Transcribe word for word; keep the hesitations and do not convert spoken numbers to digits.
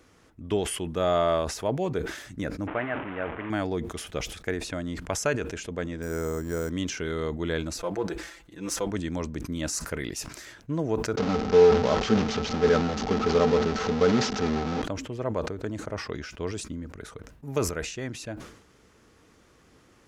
до суда свободы. Нет, ну понятно, я понимаю логику суда, что, скорее всего, они их посадят, и чтобы они меньше гуляли на свободе, на свободе и, может быть, не скрылись. Ну вот это мы обсудим, собственно говоря, ну, сколько зарабатывают футболисты. Ну, потому что зарабатывают они хорошо, и что же с ними происходит. Возвращаемся